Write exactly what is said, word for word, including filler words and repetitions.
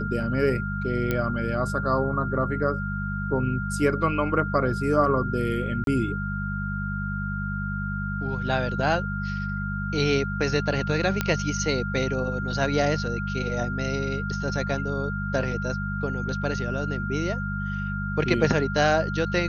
de A M D, que A M D ha sacado unas gráficas con ciertos nombres parecidos a los de Nvidia. Uh, la verdad, eh, pues de tarjetas gráficas sí sé, pero no sabía eso, de que A M D está sacando tarjetas con nombres parecidos a los de Nvidia, porque sí. Pues ahorita yo tengo